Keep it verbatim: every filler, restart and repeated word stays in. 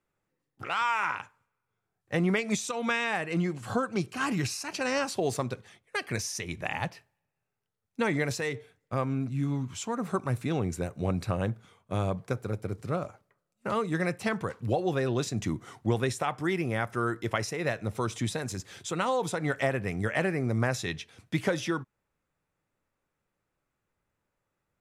Blah. And you make me so mad and you've hurt me. God, you're such an asshole sometimes. You're not going to say that. No, you're going to say, um, you sort of hurt my feelings that one time. Uh, da, da, da, da, da. No, you're going to temper it. What will they listen to? Will they stop reading after if I say that in the first two sentences? So now all of a sudden you're editing. You're editing the message because you're